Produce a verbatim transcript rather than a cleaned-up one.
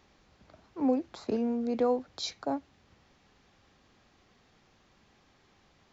мультфильм веревочка